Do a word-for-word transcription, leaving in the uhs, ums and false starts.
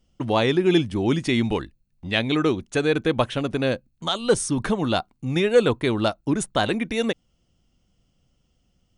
വയലുകളിൽ ജോലി ചെയ്യുമ്പോൾ ഞങ്ങളുടെ ഉച്ചനേരത്തെ ഭക്ഷണത്തിന് നല്ല സുഖമുള്ള നിഴലൊക്കെയുള്ള ഒരു സ്ഥലം കിട്ടിയെന്നേ.